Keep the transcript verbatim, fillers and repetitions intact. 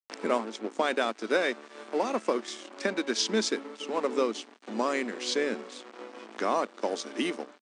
You know, as we'll find out today, a lot of folks tend to dismiss it as one of those minor sins. God calls it evil.